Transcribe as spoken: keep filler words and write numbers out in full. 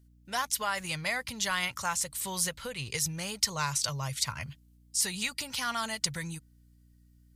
That's why the American Giant Classic Full Zip Hoodie is made to last a lifetime, so you can count on it to bring you